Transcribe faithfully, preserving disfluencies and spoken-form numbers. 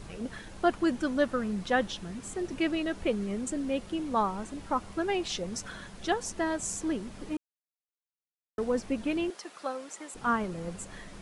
but with delivering judgments and giving opinions and making laws and proclamations, just as sleep was beginning to close his eyelids,